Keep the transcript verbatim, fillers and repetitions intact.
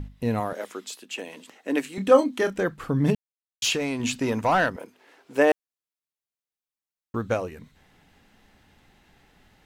in our efforts to change. And if you don't get their permission to change the environment, then rebellion.